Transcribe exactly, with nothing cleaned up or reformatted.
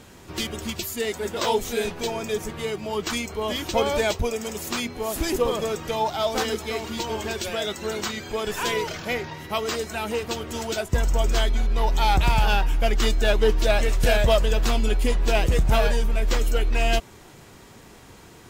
Keep it, keep it sick like the ocean. Doing this to get more deeper. deeper. Hold it down, put him in a sleeper. sleeper. So good though, out here, gatekeeper, catch a regular grim reaper to say, hey, how it is now here, going through when I step up now, you know I, I, I gotta get that, rip that, get step that. up, make I come to the kickback. Kick how it is when I catch right now.